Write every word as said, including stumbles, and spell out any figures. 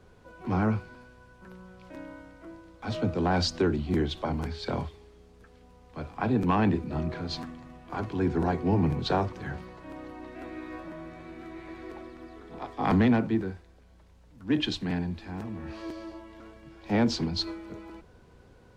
Myra, I spent the last thirty years by myself, but I didn't mind it none because I believed the right woman was out there. I, I may not be the richest man in town or handsomest, but